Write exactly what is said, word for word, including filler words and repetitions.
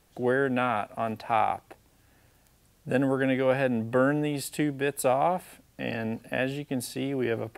square knot on top. Then we're going to go ahead and burn these two bits off, and as you can see, we have a